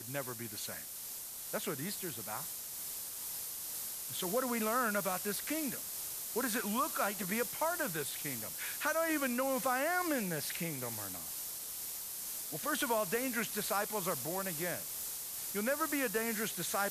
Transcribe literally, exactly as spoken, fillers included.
would never be the same. That's what Easter's about. So what do we learn about this kingdom? What does it look like to be a part of this kingdom? How do I even know if I am in this kingdom or not? Well, first of all, dangerous disciples are born again. You'll never be a dangerous disciple